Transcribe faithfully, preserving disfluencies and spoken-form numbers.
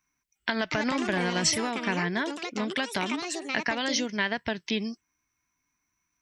En la penombra de la seua cabana, l'oncle Tom acaba la jornada partint